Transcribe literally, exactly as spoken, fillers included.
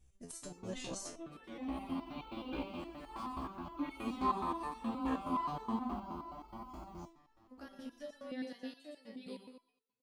It's delicious.